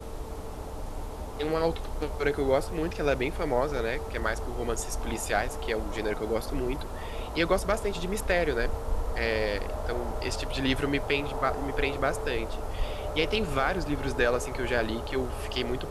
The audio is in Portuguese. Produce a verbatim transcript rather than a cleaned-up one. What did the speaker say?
Tem uma autora que eu gosto muito, que ela é bem famosa, né? Que é mais por romances policiais, que é um gênero que eu gosto muito. E eu gosto bastante de mistério, né? É, então, esse tipo de livro me prende, me prende bastante. E aí tem vários livros dela, assim, que eu já li, que eu fiquei muito